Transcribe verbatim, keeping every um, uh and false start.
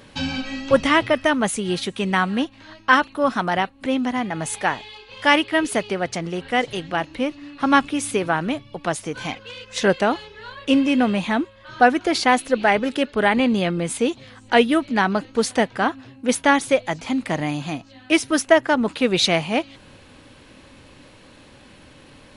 उद्धारकर्ता मसीह यीशु के नाम में आपको हमारा प्रेम भरा नमस्कार। कार्यक्रम सत्य वचन लेकर एक बार फिर हम आपकी सेवा में उपस्थित हैं। श्रोताओ, इन दिनों में हम पवित्र शास्त्र बाइबल के पुराने नियम में से अय्यूब नामक पुस्तक का विस्तार से अध्ययन कर रहे हैं। इस पुस्तक का मुख्य विषय है